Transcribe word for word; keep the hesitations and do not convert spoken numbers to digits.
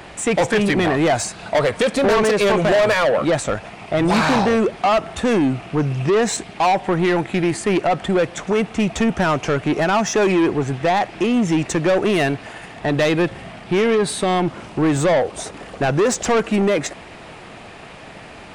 sixty minutes, yes. Okay, fifteen minutes in one hour. Yes, sir. And wow. you can do up to, with this offer here on Q V C, up to a twenty-two pound turkey. And I'll show you it was that easy to go in. And David, here is some results. Now this turkey next